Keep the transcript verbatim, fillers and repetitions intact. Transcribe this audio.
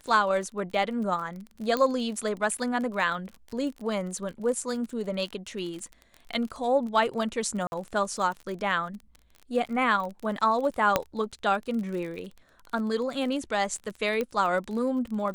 flowers were dead and gone, yellow leaves lay rustling on the ground, bleak winds went whistling through the naked trees, and cold white winter snow fell softly down. Yet now, when all without looked dark and dreary, on little Annie's breast the fairy flower bloomed more